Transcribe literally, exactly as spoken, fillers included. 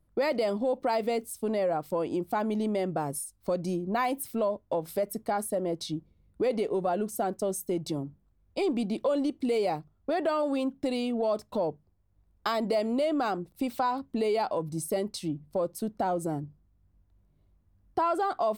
where dem hold private funeral for im family members for di ninth floor of Vertical Cemetery wey dey overlook Santos Stadium. Im be di only player wey don win three World Cup and dem name am FIFA Player of the Century for two thousand. Thousands of